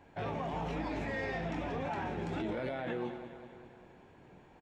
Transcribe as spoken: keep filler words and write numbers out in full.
ဒီဘက်ကတို့